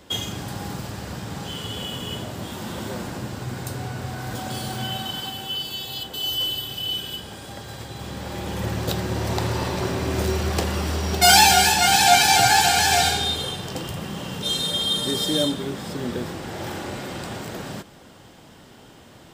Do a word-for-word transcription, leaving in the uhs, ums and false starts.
D C M cylinder.